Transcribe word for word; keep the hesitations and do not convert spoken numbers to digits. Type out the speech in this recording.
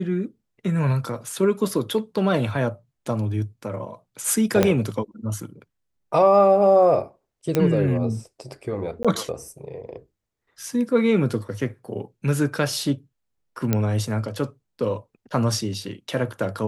る、え、でもなんか、それこそちょっと前に流行ったので言ったら、スイカはい。ゲームとかわかります？ああ、聞いたうことありまん。す。ちょっと興味あっまあきたっすね。スイカゲームとか結構難しくもないし、なんかちょっと楽しいし、キャラクター可